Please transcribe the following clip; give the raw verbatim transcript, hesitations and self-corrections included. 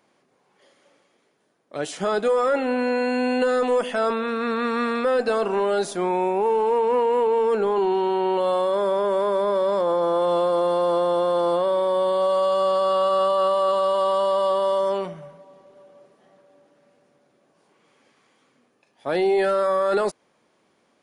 أشهد أن محمدًا رسول الله. حي على